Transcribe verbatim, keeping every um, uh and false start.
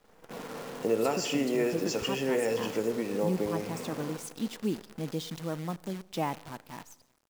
In the last few years, the subscription rate has drifted between New podcasts are released each week in addition to our monthly J A D podcast.